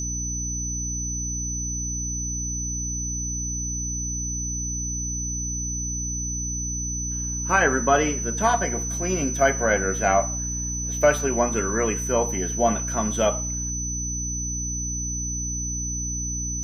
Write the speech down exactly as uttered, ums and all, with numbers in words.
Hi everybody, the topic of cleaning typewriters out, especially ones that are really filthy, is one that comes up